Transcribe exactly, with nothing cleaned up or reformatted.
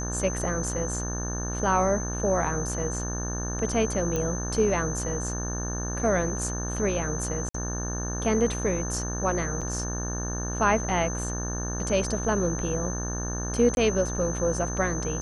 six ounces, flour, four ounces, potato meal, two ounces, currants, three ounces, candied fruits, one ounce, five eggs, a taste of lemon peel, two tablespoonfuls of brandy,